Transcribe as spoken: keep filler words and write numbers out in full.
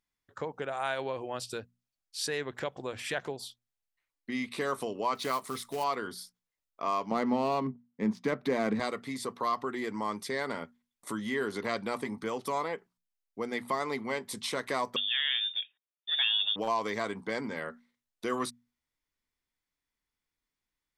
Coca to Iowa who wants to save a couple of shekels. Be careful. Watch out for squatters. Uh, my mom and stepdad had a piece of property in Montana for years. It had nothing built on it. When they finally went to check out the while they hadn't been there, there was